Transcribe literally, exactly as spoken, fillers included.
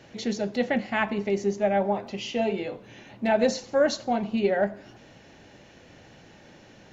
Pictures of different happy faces that I want to show you. Now this first one here,